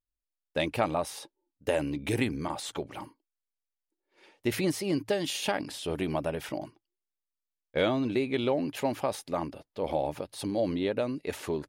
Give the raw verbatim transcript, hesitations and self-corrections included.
Den kallas den grymma skolan. Det finns inte en chans att rymma därifrån. Ön ligger långt från fastlandet och havet som omger den är fullt